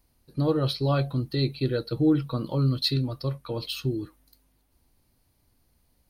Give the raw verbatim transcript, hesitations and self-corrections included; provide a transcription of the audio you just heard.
Et Norrast laekunud e-kirjade hulk on olnud silmatorkavalt suur.